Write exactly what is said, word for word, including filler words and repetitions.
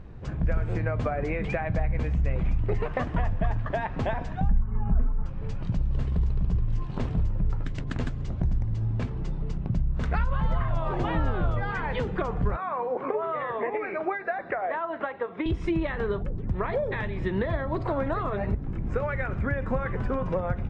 Don't shoot nobody. He'll dive back in the snake. You come from? Oh, whoa. Who in the, where'd that guy? That was like a V C out of the right patties in there. What's going on? So I got a three o'clock and two o'clock.